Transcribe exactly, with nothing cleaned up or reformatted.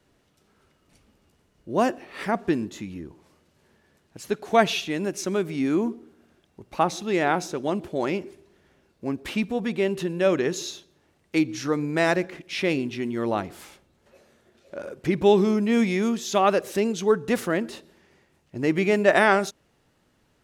What happened to you? That's the question that some of you were possibly asked at one point when people begin to notice a dramatic change in your life. Uh, people who knew you saw that things were different, and they begin to ask,